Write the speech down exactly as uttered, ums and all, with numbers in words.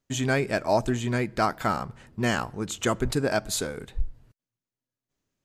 Unite at authors unite dot com. Now, let's jump into the episode.